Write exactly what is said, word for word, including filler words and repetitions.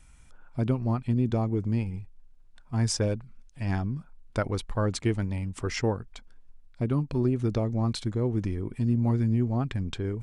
I don't want any dog with me. I said, Am, that was Pard's given name for short. I don't believe the dog wants to go with you any more than you want him to.